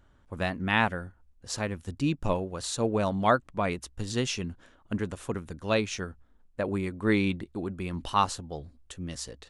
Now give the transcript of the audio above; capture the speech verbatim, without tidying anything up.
For that matter, the site of the depot was so well marked by its position under the foot of the glacier that we agreed it would be impossible to miss it.